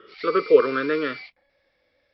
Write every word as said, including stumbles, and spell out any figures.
เราไปโผล่ตรงนั้นได้ไง